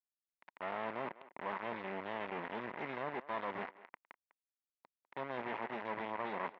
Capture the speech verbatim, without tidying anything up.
قال وهل ينال العلم إلا بطلبه كما في حديث أبي هريرة